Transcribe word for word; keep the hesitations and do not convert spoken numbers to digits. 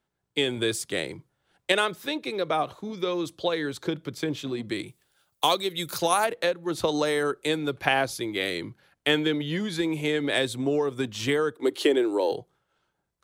in this game. And I'm thinking about who those players could potentially be. I'll give you Clyde Edwards-Helaire in the passing game and them using him as more of the Jerick McKinnon role.